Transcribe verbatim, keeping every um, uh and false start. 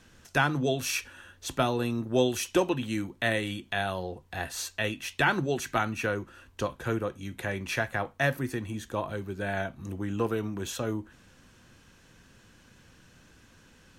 Dan Walsh, spelling Walsh, W A L S H, dan walsh banjo dot co dot U K, and check out everything he's got over there. We love him. We're so